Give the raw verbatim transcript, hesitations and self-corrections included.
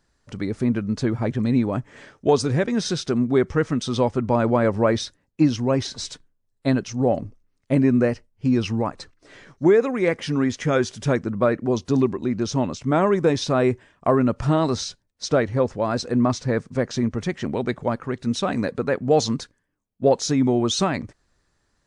to be offended and to hate him anyway, was that having a system where preference is offered by way of race is racist, and it's wrong, and in that he is right. Where the reactionaries chose to take the debate was deliberately dishonest. Maori, they say, are in a parlous state health-wise and must have vaccine protection. Well, they're quite correct in saying that, but that wasn't what Seymour was saying.